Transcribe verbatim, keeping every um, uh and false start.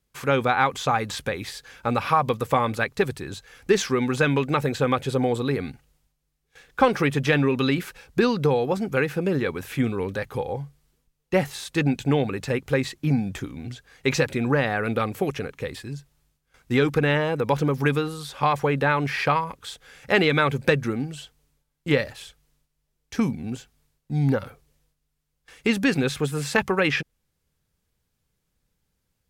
over outside space and the hub of the farm's activities, this room resembled nothing so much as a mausoleum. Contrary to general belief, Bill Dawes wasn't very familiar with funeral decor. Deaths didn't normally take place in tombs, except in rare and unfortunate cases. The open air, the bottom of rivers, halfway down sharks, any amount of bedrooms, yes. Tombs, no. His business was the separation